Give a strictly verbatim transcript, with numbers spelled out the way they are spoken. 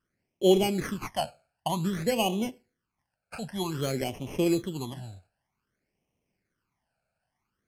Oradan bir şey çıkar. Ama biz devamlı çok iyi oyuncular gelsin. Söyleti bulalım. Evet.